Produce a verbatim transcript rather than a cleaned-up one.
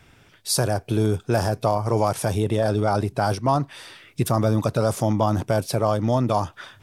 szereplő lehet a rovarfehérje előállításban. Itt van velünk a telefonban Perce Rajmond, a